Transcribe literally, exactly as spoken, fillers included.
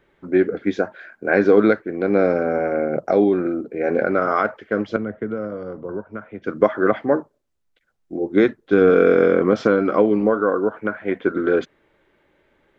بيبقى فيه سحب. انا عايز اقول لك ان انا اول يعني انا قعدت كام سنه كده بروح ناحيه البحر الاحمر، وجيت آه، مثلا اول مره اروح ناحيه